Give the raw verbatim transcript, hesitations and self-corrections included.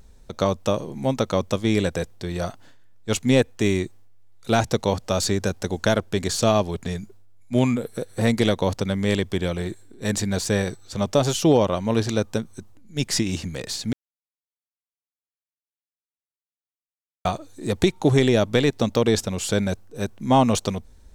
kautta, monta kautta viiletetty ja jos miettii lähtökohtaa siitä, että kun Kärppiinkin saavuit, niin mun henkilökohtainen mielipide oli ensinnä se, sanotaan se suoraan, mä olin silleen, että miksi ihmeessä? Ja, ja pikkuhiljaa pelit on todistanut sen, että, että mä oon nostanut